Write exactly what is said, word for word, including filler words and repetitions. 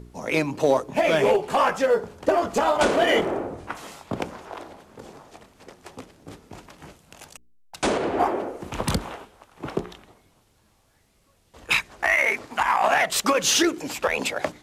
Or import. Hey, you codger! Don't tell him a thing! Hey, now that's good shooting, stranger.